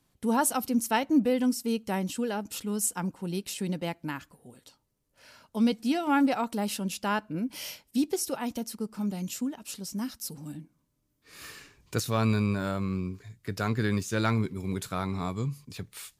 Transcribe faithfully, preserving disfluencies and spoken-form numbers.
Du hast auf dem zweiten Bildungsweg deinen Schulabschluss am Kolleg Schöneberg nachgeholt. Und mit dir wollen wir auch gleich schon starten. Wie bist du eigentlich dazu gekommen, deinen Schulabschluss nachzuholen? Das war ein ähm, Gedanke, den ich sehr lange mit mir rumgetragen habe. Ich habe